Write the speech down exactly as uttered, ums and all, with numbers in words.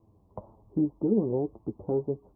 He's doing it because it's